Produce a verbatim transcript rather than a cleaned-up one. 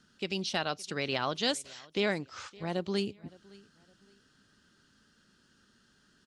giving shout outs to radiologists. They are incredibly